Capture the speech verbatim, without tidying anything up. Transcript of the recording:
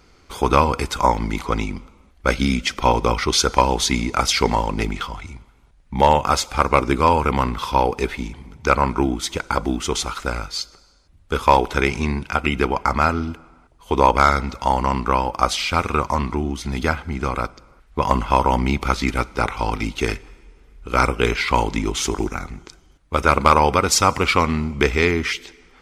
خدا اطعام می کنیم و هیچ پاداش و سپاسی از شما نمی خواهیم. ما از پروردگارمان خائفیم در آن روز که عبوس و سخت است. به خاطر این عقیده و عمل خداوند آنان را از شر آن روز نگه می دارد و آنها را می پذیرد در حالی که غرق شادی و سرورند و در برابر صبرشان بهشت